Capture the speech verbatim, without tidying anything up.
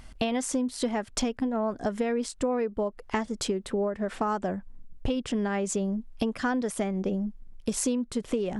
Anna seems to have taken on a very storybook attitude toward her father, patronizing and condescending, it seemed to Thea.